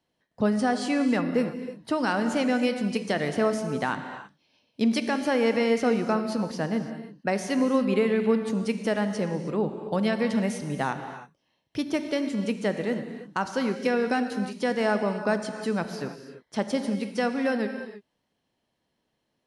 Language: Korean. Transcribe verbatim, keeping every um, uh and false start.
권사 오십 명 등 총 구십삼 명의 중직자를 세웠습니다. 임직감사 예배에서 유광수 목사는 말씀으로 미래를 본 중직자란 제목으로 언약을 전했습니다. 피택된 중직자들은 앞서 육 개월간 중직자대학원과 집중합숙, 자체 중직자 훈련을